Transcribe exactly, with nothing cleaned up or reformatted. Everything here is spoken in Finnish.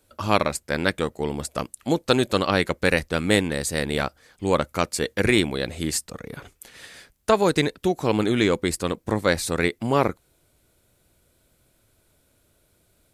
harrastajan näkökulmasta, mutta nyt on aika perehtyä menneeseen ja luoda katse riimujen historiaan. Tavoitin Tukholman yliopiston professori Mark